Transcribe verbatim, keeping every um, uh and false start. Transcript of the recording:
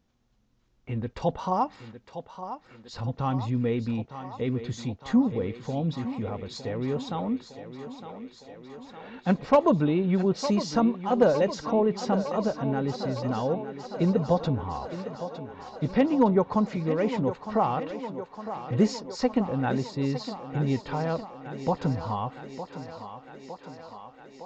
In the top half, in the top half, sometimes you may be able to see two waveforms if you have a stereo sound. And probably you will see some other, let's call it some other analysis now in the bottom half. Depending on your configuration of Praat, this second analysis in the entire bottom half